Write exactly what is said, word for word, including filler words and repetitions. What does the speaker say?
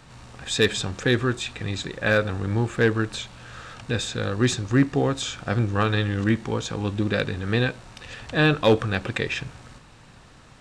I've saved some favorites. You can easily add and remove favorites. There's uh, recent reports. I haven't run any reports. I will do that in a minute. And open application.